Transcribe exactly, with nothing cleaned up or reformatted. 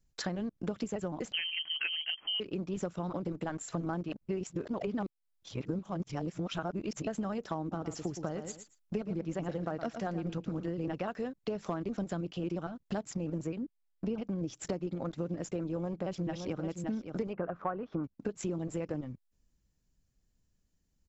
trennen, doch die Saison ist in dieser Form und im Glanz von Mandy ist das neue Traumpaar des Fußballs. Werden wir die Sängerin bald öfter neben Topmodel Lena Gerke, der Freundin von Sami Khedira, Platz nehmen sehen? Wir hätten nichts dagegen und würden es dem jungen Pärchen nach ihren letzten, weniger erfreulichen Beziehungen sehr gönnen.